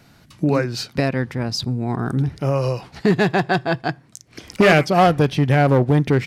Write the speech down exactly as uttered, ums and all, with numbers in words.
was... Better dress warm. Oh. Yeah, it's odd that you'd have a winter